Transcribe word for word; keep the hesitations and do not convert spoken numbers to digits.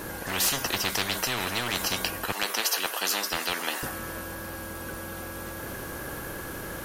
Le site était habité au Néolithique, comme l'atteste la présence d'un dolmen.